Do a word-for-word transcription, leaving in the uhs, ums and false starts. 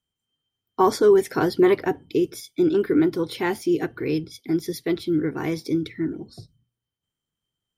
Also with cosmetic updates and incremental chassis upgrades and suspension revised internals.